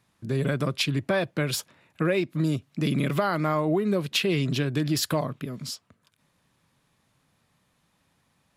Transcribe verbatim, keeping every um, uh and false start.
dei Red Hot Chili Peppers, Rape Me dei Nirvana o Wind of Change degli Scorpions.